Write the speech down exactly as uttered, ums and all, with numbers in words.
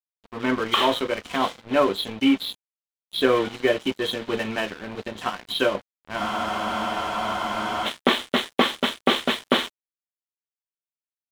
remember, you've also got to count notes and beats, so you've got to keep this in, within measure and within time. So, uh,